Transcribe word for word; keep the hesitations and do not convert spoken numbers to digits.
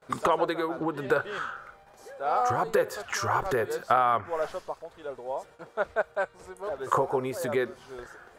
Comment des gars. Drop that, drop that. Um, Coco needs to get